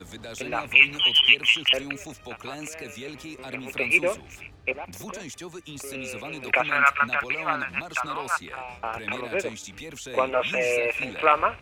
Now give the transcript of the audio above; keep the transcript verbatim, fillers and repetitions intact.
Wydarzenia wojny od pierwszych triumfów po klęskę Wielkiej Armii Francuzów. Dwuczęściowy inscenizowany dokument Napoleon Marsz na Rosję. Premiera części pierwszej już za chwilę.